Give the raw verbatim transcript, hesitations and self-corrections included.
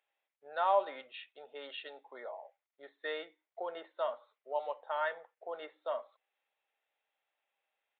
Knowledge in Haitian Creole. You say connaissance. One more time, connaissance.